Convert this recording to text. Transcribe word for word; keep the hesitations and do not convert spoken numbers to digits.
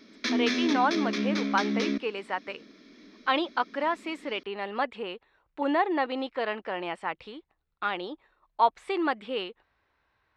रेटिनॉलमध्ये रूपांतरित केले जाते आणि अकरा सिस रेटिनलमध्ये पुनर्नवीनीकरण करण्यासाठी आणि ऑप्सिनमध्ये